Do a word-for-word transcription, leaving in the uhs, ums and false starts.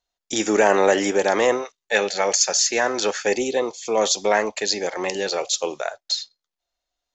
I durant l'alliberament, els alsacians oferiren flors blanques i vermelles als soldats.